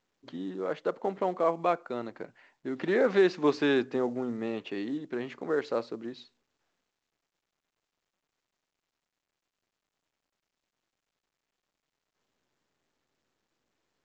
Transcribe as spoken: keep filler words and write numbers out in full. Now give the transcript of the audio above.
que eu acho que dá pra comprar um carro bacana, cara. Eu queria ver se você tem algum em mente aí pra gente conversar sobre isso.